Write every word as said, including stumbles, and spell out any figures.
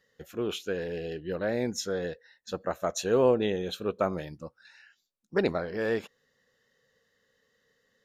fruste, violenze, sopraffazioni e sfruttamento. Bene, ma eh,